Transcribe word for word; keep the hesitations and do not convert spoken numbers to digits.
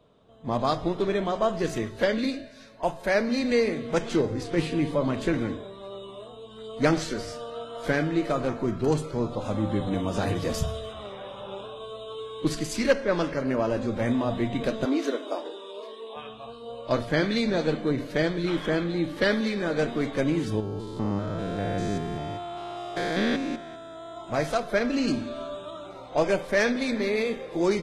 माँ बाप हूं तो मेरे माँ बाप जैसे फैमिली, और फैमिली में बच्चों, specially for my children, youngsters, family का अगर कोई दोस्त हो तो हबीब इब्ने मज़ाहिर जैसा, उसकी सीरत पे अमल करने वाला, जो बहन माँ बेटी का तमीज रखता हो। और फैमिली में अगर कोई फैमिली फैमिली फैमिली में अगर कोई कनीज हो, भाई साहब फैमिली, अगर फैमिली में कोई